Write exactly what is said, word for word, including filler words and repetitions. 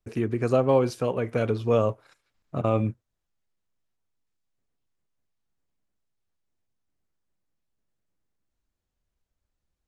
with you because I've always felt like that as well. Um,